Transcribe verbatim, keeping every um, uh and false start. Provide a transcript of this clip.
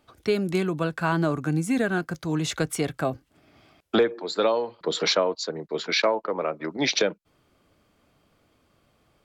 v tem delu Balkana organizirana katoliška cerkev. Lep pozdrav poslušalcem in poslušalkam Radio Ognjišče.